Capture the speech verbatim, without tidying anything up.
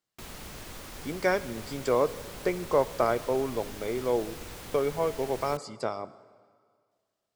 點解唔見咗汀角大埔龍尾路對開嗰個巴士站